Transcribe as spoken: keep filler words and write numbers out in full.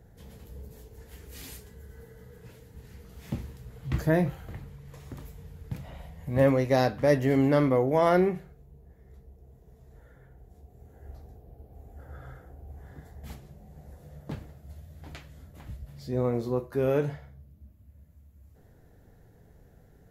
Okay. And then we got bedroom number one. Ceilings look good.